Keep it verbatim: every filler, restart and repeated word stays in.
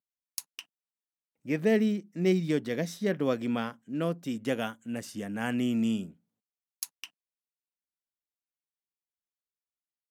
Gĩtheri nĩ irio njega cia andũ agima, no ti njega na ciana nini.